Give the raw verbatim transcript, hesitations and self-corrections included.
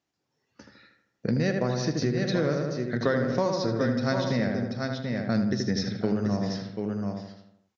The nearby city of Tura had grown faster than Tangier, and business had fallen off.